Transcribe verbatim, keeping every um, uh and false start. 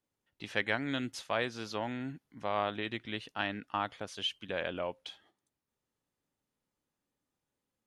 Die vergangenen zwei Saison war lediglich ein A-Klasse-Spieler erlaubt.